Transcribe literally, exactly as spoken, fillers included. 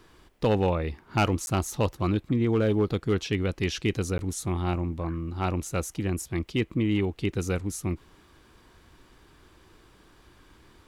Tavaly háromszázhatvanöt millió lej volt a költségvetés, kétezer-huszonháromban háromszázkilencvenkét millió, kétezer-húsz